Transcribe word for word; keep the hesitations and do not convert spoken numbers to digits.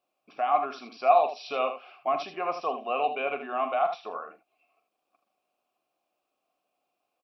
founders themselves. So why don't you give us a little bit of your own backstory?